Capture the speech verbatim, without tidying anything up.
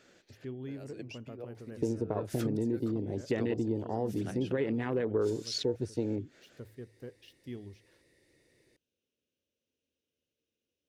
things about femininity and identity and all of these things, right? And now that we're surfacing